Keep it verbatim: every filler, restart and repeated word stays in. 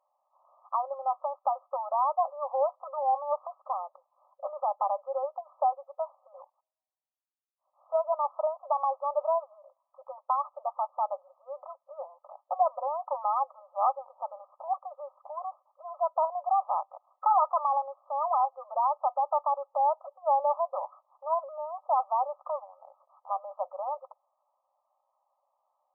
A iluminação está estourada e o rosto do homem ofuscado. Ele vai para a direita e segue de perfil. Chega na frente da Maison do Brasil, que tem parte da fachada de vidro, e entra. Ele é branco, magro e jovem, de cabelos curtos e escuros e usa terno e gravata. Coloca a mala no chão, ergue o braço até tocar o teto e olha ao redor. No ambiente há várias colunas. Uma mesa grande